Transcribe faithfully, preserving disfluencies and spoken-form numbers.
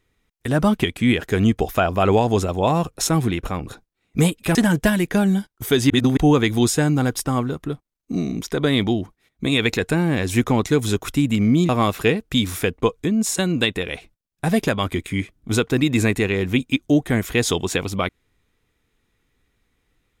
La banque Q est reconnue pour faire valoir vos avoirs sans vous les prendre. Mais quand c'était dans le temps à l'école, là, vous faisiez des dépôts avec vos scènes dans la petite enveloppe, là. Hum, c'était bien beau. Mais avec le temps, à ce vieux compte-là vous a coûté des milliards en frais, puis vous ne faites pas une scène d'intérêt. Avec la banque Q, vous obtenez des intérêts élevés et aucun frais sur vos services bancaires.